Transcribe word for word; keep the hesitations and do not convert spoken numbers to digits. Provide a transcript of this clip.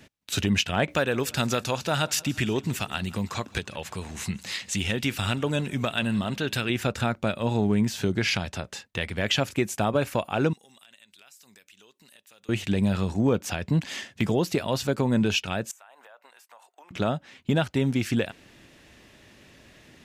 Zu dem Streik bei der Lufthansa-Tochter hat die Pilotenvereinigung Cockpit aufgerufen. Sie hält die Verhandlungen über einen Manteltarifvertrag bei Eurowings für gescheitert. Der Gewerkschaft geht es dabei vor allem um eine Entlastung der Piloten, etwa durch längere Ruhezeiten. Wie groß die Auswirkungen des Streits sein werden, ist noch unklar, je nachdem wie viele